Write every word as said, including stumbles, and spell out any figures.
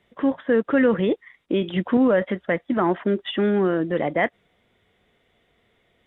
courses colorées. Et du coup, cette fois-ci, bah, en fonction de la date,